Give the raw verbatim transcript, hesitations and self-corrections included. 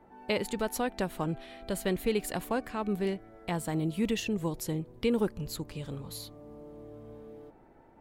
Er ist überzeugt davon, dass wenn Felix Erfolg haben will, er seinen jüdischen Wurzeln den Rücken zukehren muss.